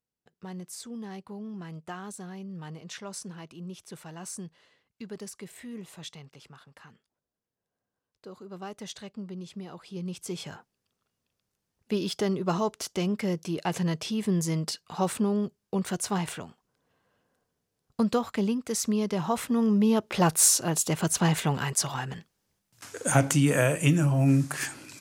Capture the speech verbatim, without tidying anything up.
Meine Zuneigung, mein Dasein, meine Entschlossenheit, ihn nicht zu verlassen, über das Gefühl verständlich machen kann. Doch über weite Strecken bin ich mir auch hier nicht sicher. Wie ich denn überhaupt denke, die Alternativen sind Hoffnung und Verzweiflung. Und doch gelingt es mir, der Hoffnung mehr Platz als der Verzweiflung einzuräumen. Hat die Erinnerung